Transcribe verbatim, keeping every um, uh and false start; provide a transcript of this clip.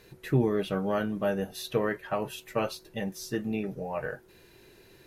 Tours are run by the Historic House Trust and Sydney Water.